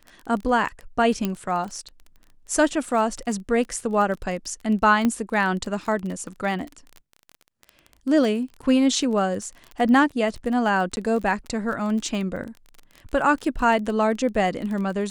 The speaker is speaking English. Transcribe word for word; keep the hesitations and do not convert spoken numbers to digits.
a black, biting frost, such a frost as breaks the water pipes and binds the ground to the hardness of granite. Lily, queen as she was, had not yet been allowed to go back to her own chamber, but occupied the larger bed in her mother's